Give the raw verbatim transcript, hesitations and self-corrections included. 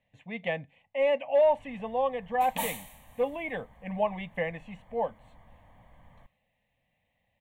this weekend and all season long at DraftKings, the leader in one-week fantasy sports.